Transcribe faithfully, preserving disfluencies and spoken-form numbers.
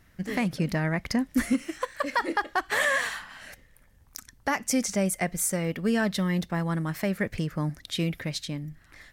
Thank you, director. Back to today's episode, we are joined by one of my favourite people, Jude Christian.